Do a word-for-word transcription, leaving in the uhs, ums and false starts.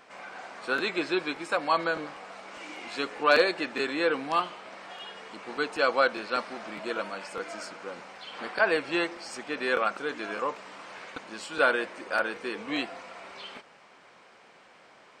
C'est-à-dire que j'ai vécu ça moi-même. Je croyais que derrière moi, il pouvait y avoir des gens pour briguer la magistrature suprême. Mais quand les vieux Tshisekedi est rentré de l'Europe, je suis arrêté, arrêté lui.